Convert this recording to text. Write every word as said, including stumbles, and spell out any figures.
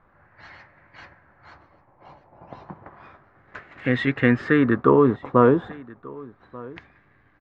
As you can see, the door is closed.